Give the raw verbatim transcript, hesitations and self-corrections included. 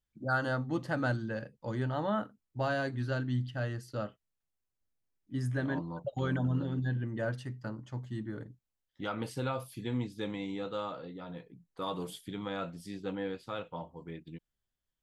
Yani bu temelli oyun ama baya güzel bir hikayesi var. İzlemeni, Anlattığına oynamanı göre. öneririm gerçekten. Çok iyi bir oyun. Ya mesela film izlemeyi ya da e, yani daha doğrusu film veya dizi izlemeyi vesaire falan hobi ediniyor.